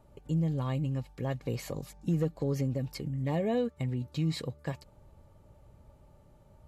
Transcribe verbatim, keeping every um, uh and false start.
the inner lining of blood vessels, either causing them to narrow and reduce or cut